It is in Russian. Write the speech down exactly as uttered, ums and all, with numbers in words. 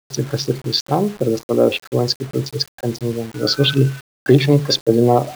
Просветлый стан, предоставляющий колонийский полицейский контингент, заслушали брифинг господина